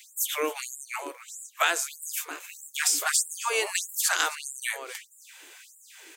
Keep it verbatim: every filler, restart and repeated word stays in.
رو وزن وسوسه‌های نفس اماره